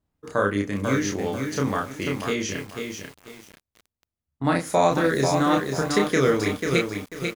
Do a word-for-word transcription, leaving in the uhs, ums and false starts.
party than usual to mark the occasion. My father is not particularly picky